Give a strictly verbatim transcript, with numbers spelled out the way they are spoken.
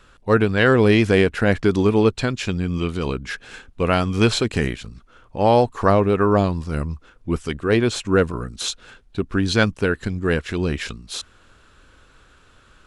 Ordinarily, they attracted little attention in the village, but on this occasion all crowded around them with the greatest reverence to present their congratulations.